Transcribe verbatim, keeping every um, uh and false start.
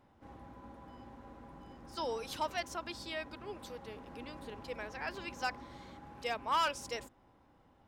So, ich hoffe, jetzt habe ich hier genug zu, de genug zu dem Thema gesagt. Also, wie gesagt, der Mars, der